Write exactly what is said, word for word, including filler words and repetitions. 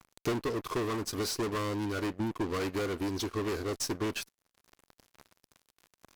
Tento odchovanec veslování na rybníku Vajgar v Jindřichově Hradci byl